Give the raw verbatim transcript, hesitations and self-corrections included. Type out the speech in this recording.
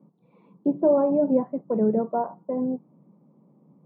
Hizo varios viajes por Europa Central.